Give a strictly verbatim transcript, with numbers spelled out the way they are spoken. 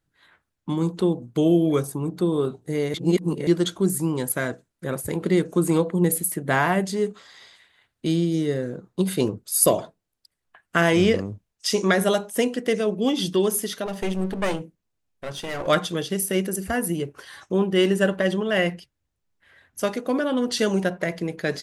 muito boa, assim, muito é, vida de cozinha, sabe? Ela sempre cozinhou por necessidade e, enfim, só. Aí, Uhum. ti- mas ela sempre teve alguns doces que ela fez muito bem. Ela tinha ótimas receitas e fazia. Um deles era o pé de moleque. Só que como ela não tinha muita técnica